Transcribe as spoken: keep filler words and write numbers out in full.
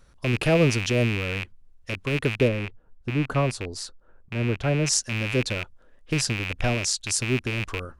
On the calends of January, at break of day, the new consuls, Mamertinus and Navita, hastened to the palace to salute the emperor.